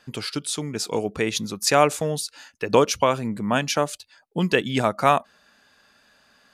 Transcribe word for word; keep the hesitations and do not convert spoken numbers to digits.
Unterstützung des Europäischen Sozialfonds, der deutschsprachigen Gemeinschaft und der I H K